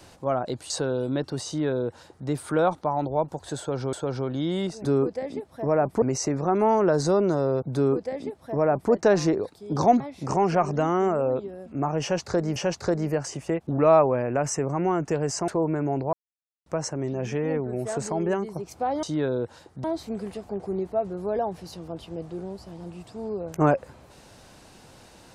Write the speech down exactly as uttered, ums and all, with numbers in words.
Voilà, et puis se mettre aussi euh, des fleurs par endroit pour que ce soit, jo soit joli. De, potager presque. Voilà, mais c'est vraiment la zone euh, de potager, presque, voilà, potager, en fait, grand, grand jardin, euh, euh... maraîchage très, très diversifié. Où là, ouais, là c'est vraiment intéressant, soit au même endroit, pas s'aménager, où on se sent des, bien. Des expériences. Si, euh... une culture qu'on connaît pas, ben voilà, on fait sur vingt-huit mètres de long, c'est rien du tout. Euh... Ouais.